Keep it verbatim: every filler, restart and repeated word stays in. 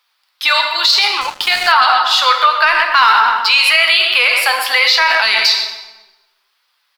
Kyokushin मुख्यतः Shotokan आ जीजेरी के संश्लेषण अछि।